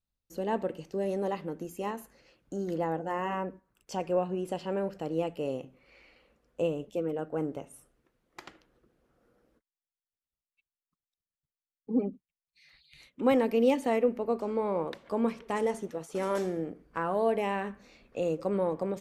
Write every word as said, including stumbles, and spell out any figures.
Venezuela porque estuve viendo las noticias y la verdad, ya que vos vivís allá, me gustaría que, eh, que me lo cuentes. Bueno, quería saber un poco cómo, cómo está la situación ahora, eh, cómo, cómo